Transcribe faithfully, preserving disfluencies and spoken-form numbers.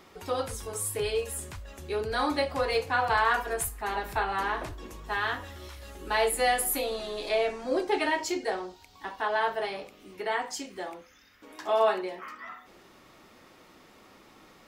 todos vocês. Eu não decorei palavras para falar, tá? Mas é assim, é muita gratidão. A palavra é gratidão. Olha,